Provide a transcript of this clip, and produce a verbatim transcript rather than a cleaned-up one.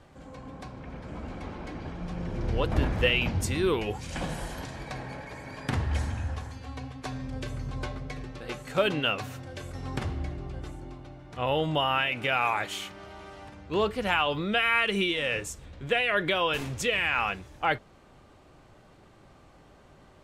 What did they do? They couldn't have. Oh my gosh. Look at how mad he is. They are going down. Our